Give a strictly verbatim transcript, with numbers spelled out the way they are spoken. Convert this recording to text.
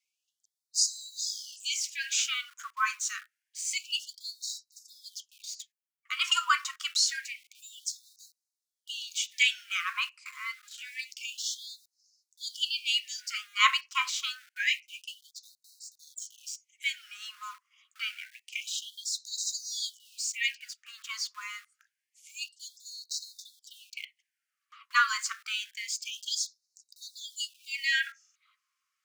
So this function provides a significance of the interest. And if you want to keep certain parts of each dynamic uh, during caching, you can enable dynamic caching by clicking the toggle species and enable dynamic caching, especially if your site has pages with frequently changing content. Now let's update the status. We're gonna